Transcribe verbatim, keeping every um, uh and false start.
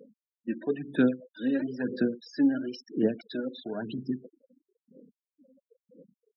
Les producteurs, réalisateurs, scénaristes et acteurs sont invités.